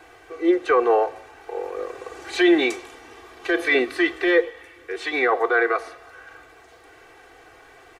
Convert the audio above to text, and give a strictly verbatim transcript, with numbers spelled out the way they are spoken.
委員長の不信任決議について審議が行われます。